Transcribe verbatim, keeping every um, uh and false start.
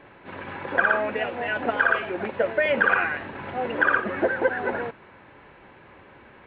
Come on downtown, you'll meet some friends of mine.